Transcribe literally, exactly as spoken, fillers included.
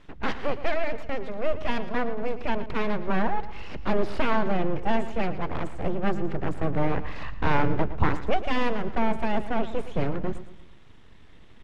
a heritage weekend, weekend kind of road, and Sheldon is here with us. He wasn't with us over um, the past weekend and Thursday, so he's here with us.